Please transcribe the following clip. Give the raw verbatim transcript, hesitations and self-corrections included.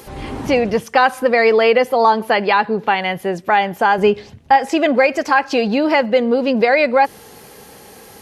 To discuss the very latest alongside Yahoo Finance's Brian Sozzi. Uh, Stephen, great to talk to you. You have been moving very aggressively